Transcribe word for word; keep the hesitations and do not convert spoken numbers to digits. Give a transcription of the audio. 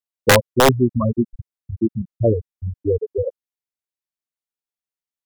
God closes my weakness and gives me courage to endure the day.